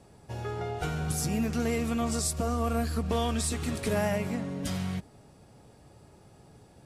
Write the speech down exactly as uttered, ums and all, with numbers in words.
We zien het leven als een spel waar je bonus je kunt krijgen.